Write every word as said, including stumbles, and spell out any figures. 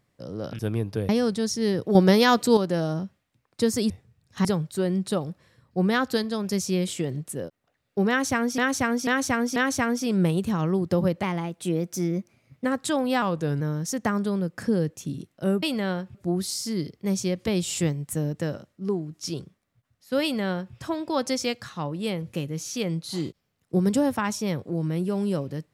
了，选择面对。还有就是我们要做的就是一还是一种尊重，我们要尊重这些选择，我们要相信要相信要相信要相信每一条路都会带来觉知。那重要的呢是当中的课题，而呢不是那些被选择的路径。所以呢通过这些考验给的限制，我们就会发现我们拥有的